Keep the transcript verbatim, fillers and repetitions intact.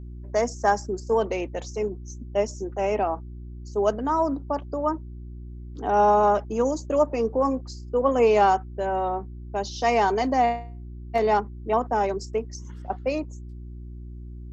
es esmu sodīta ar simt desmit eiro soda naudu par to. Jūs, Tropiņa kungs, solījāt, ka šajā nedēļā jautājums tiks skatīts.